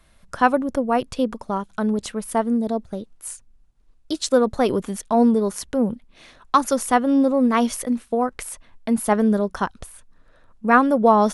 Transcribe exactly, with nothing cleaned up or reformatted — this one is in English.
covered with a white tablecloth on which were seven little plates, each little plate with its own little spoon, also seven little knives and forks, and seven little cups. Round the walls